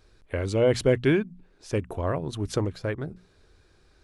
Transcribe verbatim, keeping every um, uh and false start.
"As I expected," said Quarles with some excitement.